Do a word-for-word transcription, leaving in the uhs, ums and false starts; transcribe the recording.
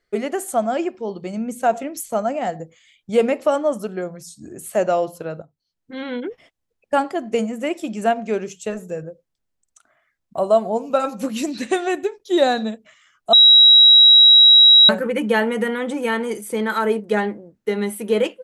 Öyle de sana ayıp oldu. Benim misafirim sana geldi. Yemek falan hazırlıyormuş Seda o sırada. Hı. Kanka Deniz dedi ki Gizem görüşeceğiz dedi. Allah'ım onu ben bugün demedim ki yani. Kanka bir de gelmeden önce yani seni arayıp gel demesi gerek